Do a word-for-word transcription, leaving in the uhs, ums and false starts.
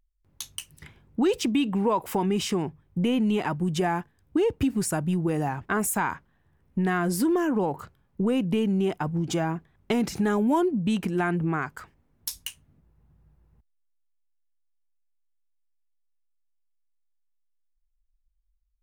Which big rock formation dey near Abuja wey people sabi wella? Answer: na Zuma Rock wey dey near Abuja and na one big landmark.